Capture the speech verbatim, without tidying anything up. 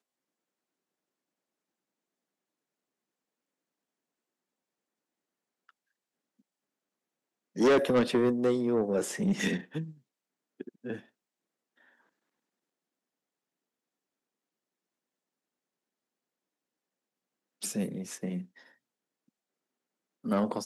E eu que não tive nenhuma, assim. Sim, sim. Não, com